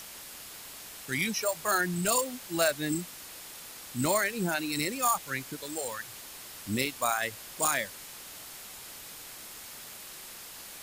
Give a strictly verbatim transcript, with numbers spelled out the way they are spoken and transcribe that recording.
For you shall burn no leaven, nor any honey in any offering to the Lord made by fire.